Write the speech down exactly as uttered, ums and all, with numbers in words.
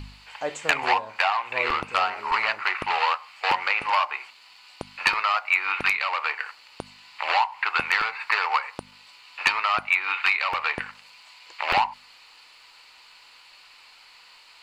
I turned and walk down to your assigned re-entry floor or main lobby. Do not use the elevator. Walk to the nearest stairway. Do not use the elevator. Walk.